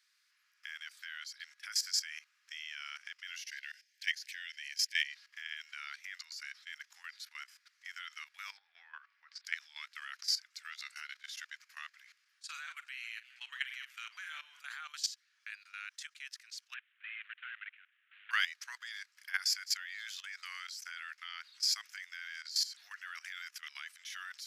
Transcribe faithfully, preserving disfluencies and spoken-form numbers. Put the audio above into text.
And if there's intestacy, the uh, administrator takes care of the estate and uh, handles it in accordance with either the will or what state law directs in terms of how to distribute the property. So that would be, well, we're going to give the widow the house, and the two kids can split the retirement account. Right. Probated assets are usually those that are not something that is ordinarily handled through life insurance.